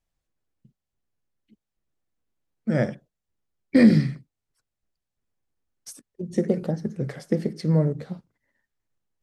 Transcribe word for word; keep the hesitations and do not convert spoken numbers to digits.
Ouais. C'était le cas, c'était le cas, c'était effectivement le cas.